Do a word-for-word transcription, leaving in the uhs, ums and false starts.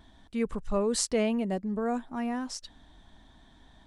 "Do you propose staying in Edinburgh?" I asked.